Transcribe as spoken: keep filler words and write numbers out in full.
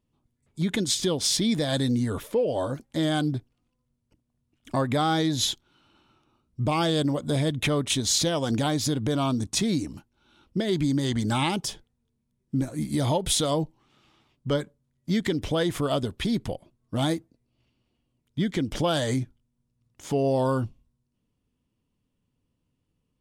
you can still see that in year four. And are guys buying what the head coach is selling, guys that have been on the team? Maybe, maybe not. You hope so. But you can play for other people, right? You can play for